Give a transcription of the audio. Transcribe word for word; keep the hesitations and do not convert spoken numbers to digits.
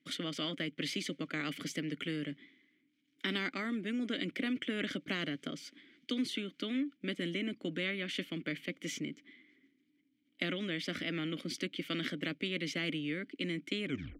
zoals altijd precies op elkaar afgestemde kleuren. Aan haar arm bungelde een crèmekleurige Prada-tas, ton sur ton, met een linnen colbertjasje van perfecte snit. Eronder zag Emma nog een stukje van een gedrapeerde zijden jurk in een tere